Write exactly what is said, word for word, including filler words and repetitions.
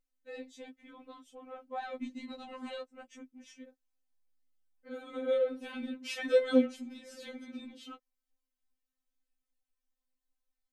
Çekiyor ondan sonra bayağı bildiğin adamın hayatına çökmüş ya. Evet, yani bir şey demiyorum şimdi izleyeceğim dediğin için.